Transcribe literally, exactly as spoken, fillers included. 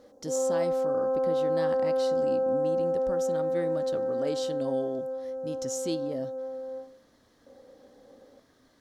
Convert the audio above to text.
decipher because you're not actually meeting the person. I'm very much a relational, need to see you.